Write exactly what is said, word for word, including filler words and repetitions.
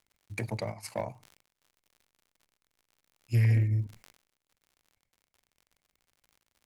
ってことなんですか？ええ。